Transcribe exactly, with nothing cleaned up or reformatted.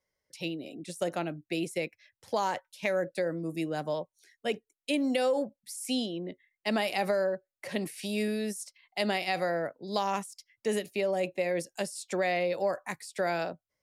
entertaining, just like on a basic plot, character, movie level. Like in no scene am I ever confused? Am I ever lost? Does it feel like there's a stray or extra